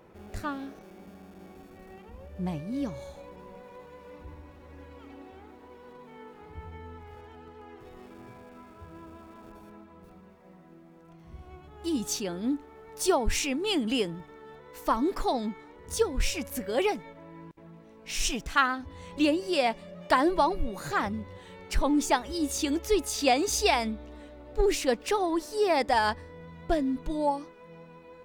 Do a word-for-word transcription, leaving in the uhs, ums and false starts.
他没有。疫情就是命令，防控就是责任。是他连夜赶往武汉，冲向疫情最前线，不舍昼夜的奔波。